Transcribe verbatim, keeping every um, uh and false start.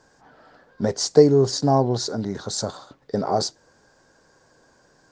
met styl snavels in die gesig en as